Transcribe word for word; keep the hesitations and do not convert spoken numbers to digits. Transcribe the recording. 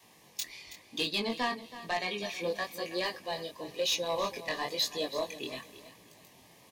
Gehienetan, baralla flotatzaileak baino konplexuagoak eta garestiagoak dira.